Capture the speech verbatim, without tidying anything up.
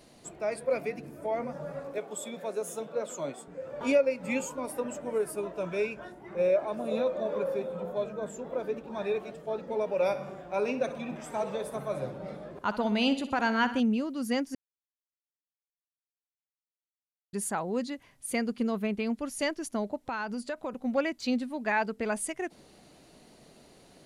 para ver de que forma é possível fazer essas ampliações. E além disso, nós estamos conversando também é, amanhã com o prefeito de Foz do Iguaçu para ver de que maneira que a gente pode colaborar, além daquilo que o Estado já está fazendo. Atualmente, o Paraná tem mil duzentos de saúde, sendo que noventa e um por cento estão ocupados, de acordo com o boletim divulgado pela Secretaria